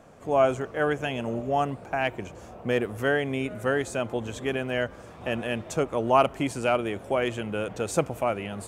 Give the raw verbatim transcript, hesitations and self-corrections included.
equalizer, everything in one package. Made it very neat, very simple. Just get in there and, and took a lot of pieces out of the equation to, to simplify the install.